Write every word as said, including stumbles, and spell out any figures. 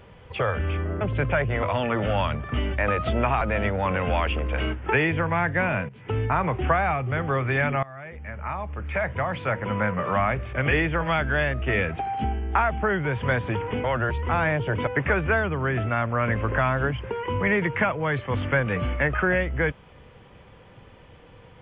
Church. Comes to taking only one, and it's not anyone in Washington. These are my guns. I'm a proud member of the N R A, and I'll protect our Second Amendment rights. And these are my grandkids. I approve this message. Orders I answer to because they're the reason I'm running for Congress. We need to cut wasteful spending and create good